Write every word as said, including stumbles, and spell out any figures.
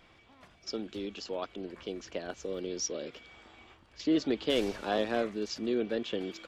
some dude just walked into the king's castle and he was like, "Excuse me, king, I have this new invention. It's